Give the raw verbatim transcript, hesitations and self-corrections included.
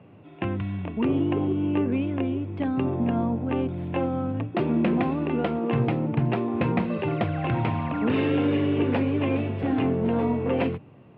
We really don't know, wait for tomorrow. We really don't know, wait